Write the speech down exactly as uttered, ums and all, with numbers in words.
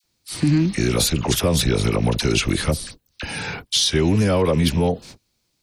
uh-huh. y de las circunstancias de la muerte de su hija, se une ahora mismo